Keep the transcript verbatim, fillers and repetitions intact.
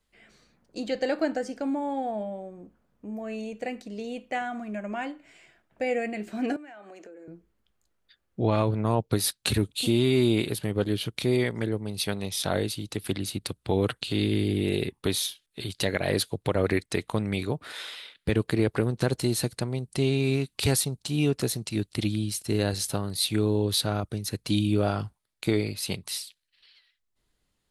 Y yo te lo cuento así como muy tranquilita, muy normal, pero en el fondo me da muy duro. Wow, no, pues creo que es muy valioso que me lo menciones, ¿sabes? Y te felicito porque, pues, y te agradezco por abrirte conmigo, pero quería preguntarte exactamente qué has sentido, ¿te has sentido triste, has estado ansiosa, pensativa? ¿Qué sientes?